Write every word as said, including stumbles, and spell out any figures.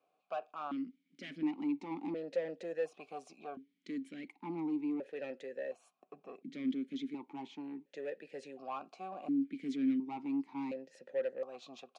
But um, definitely don't. I mean, don't do this because your dude's like, I'm gonna leave you if we don't do this. Don't do it because you feel pressured. Do it because you want to and because you're in a loving, kind, supportive relationship